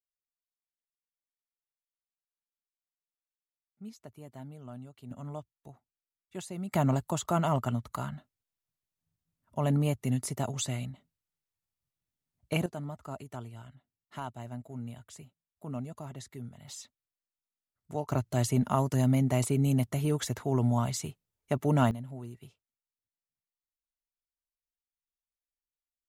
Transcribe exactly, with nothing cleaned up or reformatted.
Mistä tietää, milloin jokin on loppu, jos ei mikään ole koskaan alkanutkaan? Olen miettinyt sitä usein. Ehdotan matkaa Italiaan, hääpäivän kunniaksi, kun on jo kahdeskymmenes. Vuokrattaisiin auto ja mentäisiin niin, että hiukset hulmuaisi ja punainen huivi.